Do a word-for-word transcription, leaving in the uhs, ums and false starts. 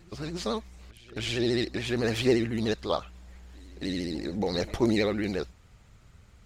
ça. J'ai les vieilles lunettes là. Et, bon, mes premières lunettes.